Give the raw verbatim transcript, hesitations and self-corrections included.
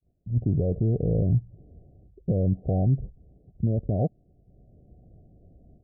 gute Seite äh, äh, formt. Mir erstmal auf.